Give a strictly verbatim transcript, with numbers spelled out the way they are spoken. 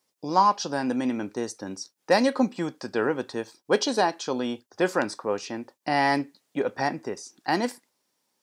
larger than the minimum distance. Then you compute the derivative, which is actually the difference quotient, and you append this. And if